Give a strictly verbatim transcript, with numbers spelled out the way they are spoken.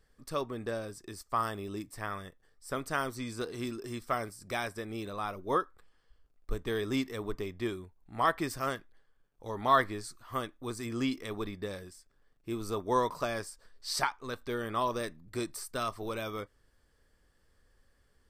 Tobin does is find elite talent. Sometimes he's he he finds guys that need a lot of work, but they're elite at what they do. Marcus Hunt, or Marcus Hunt, was elite at what he does. He was a world-class shot lifter and all that good stuff or whatever.